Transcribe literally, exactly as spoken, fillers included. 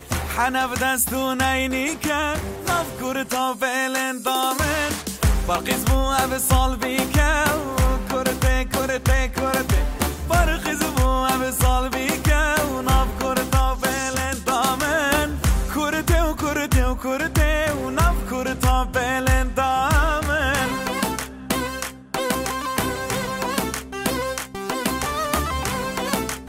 حنف دستون اینی که نفکر تا فعل دامن برقیز بو اب سال بیکه کرده کرده کرده برقیز بو اب سال بیکه نفکر تا فعل دامن کرده و کرده و کرده و نفکر تا فعل دامن